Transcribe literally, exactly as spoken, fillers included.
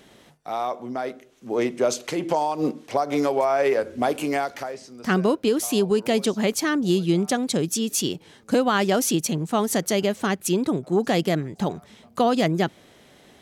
譚寶表示會繼續喺參議院爭取支持。佢話有時情況實際嘅發展同估計嘅唔同，個人入